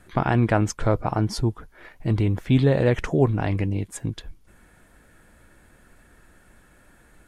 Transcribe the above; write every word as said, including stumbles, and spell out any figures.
man einen Ganzkörperanzug, in den viele Elektroden eingenäht sind.